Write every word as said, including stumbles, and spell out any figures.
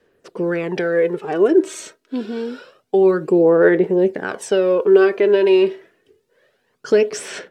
grandeur and violence mm-hmm. or gore or anything like that. So I'm not getting any clicks